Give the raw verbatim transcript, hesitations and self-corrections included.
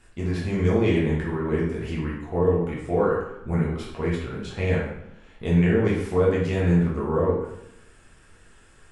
It is humiliating to relate that he recoiled before it when it was placed in his hand, and nearly fled again into the road.